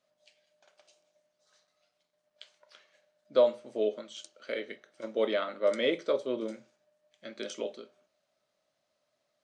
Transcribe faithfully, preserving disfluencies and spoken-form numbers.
Dan vervolgens geef ik mijn body aan waarmee ik dat wil doen. En tenslotte